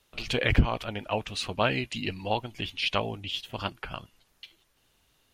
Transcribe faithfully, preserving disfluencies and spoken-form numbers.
Radelte Eckhart an den Autos vorbei, die im morgendlichen Stau nicht vorankamen.